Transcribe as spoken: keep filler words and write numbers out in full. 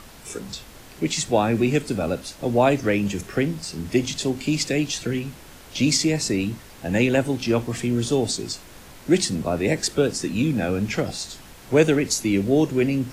different, which is why we have developed a wide range of print and digital Key Stage three, G C S E and A-Level geography resources, written by the experts that you know and trust. Whether it's the award-winning